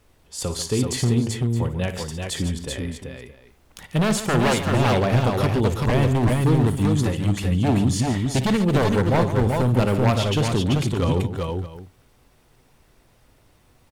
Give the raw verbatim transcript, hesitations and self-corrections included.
So stay, so tuned, stay tuned for next, for next Tuesday. Tuesday. And as for right now, I have a couple of brand new film reviews that you can use, beginning with a remarkable film that I watched just a week ago.